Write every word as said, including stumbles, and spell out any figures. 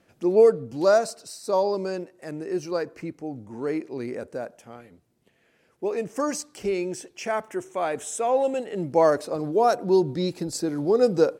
The Lord blessed Solomon and the Israelite people greatly at that time. Well, in First Kings chapter five, Solomon embarks on what will be considered one of the